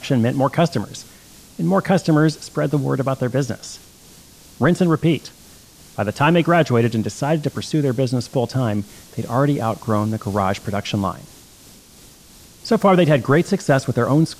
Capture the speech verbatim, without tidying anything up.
meant more customers, and more customers spread the word about their business. Rinse and repeat. By the time they graduated and decided to pursue their business full-time, they'd already outgrown the garage production line. So far, they'd had great success with their own